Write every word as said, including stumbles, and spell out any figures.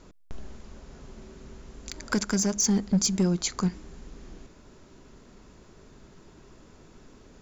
как отказаться антибиотика